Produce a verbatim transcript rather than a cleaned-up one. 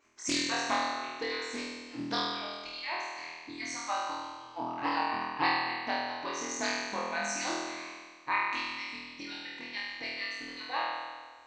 sí bastante, sí, todos los días, y eso va como a, alimentando pues esta información a que definitivamente ya tengas nueva